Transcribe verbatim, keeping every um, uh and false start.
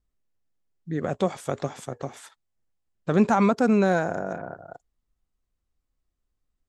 بيبقى تحفة تحفة تحفة. طب انت عامة آه،